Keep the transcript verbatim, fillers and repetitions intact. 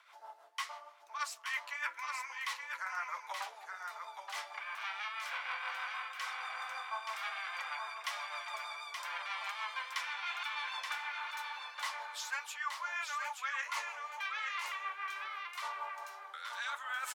Must be getting, must be getting kinda old, kinda old. Since you went away, everything